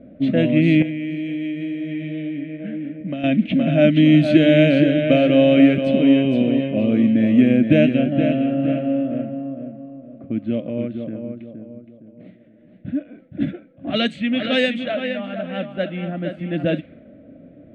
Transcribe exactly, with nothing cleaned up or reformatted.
شقی من که همیشه برای تو آینه دقیقم کجا عاشق. حالا چی میخوای امشب؟ همه حرف زدی، همه سینه زدی.